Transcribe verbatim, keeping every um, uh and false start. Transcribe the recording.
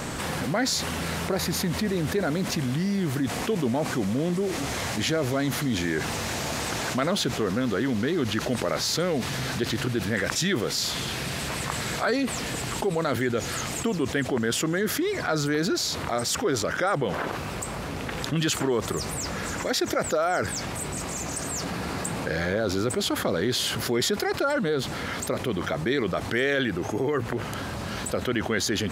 Mas, para se sentir inteiramente livre de todo o mal que o mundo já vai infligir. Mas não se tornando aí um meio de comparação, de atitudes negativas. Aí, como na vida tudo tem começo, meio e fim, às vezes as coisas acabam. Um diz pro outro, vai se tratar. É, às vezes a pessoa fala isso, foi se tratar mesmo. Tratou do cabelo, da pele, do corpo, tratou de conhecer gente